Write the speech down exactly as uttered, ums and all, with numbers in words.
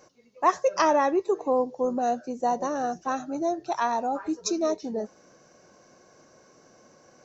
وقتی عربی تو کنکور منفی زدم فهمیدم که اعراب هیچی نتونستن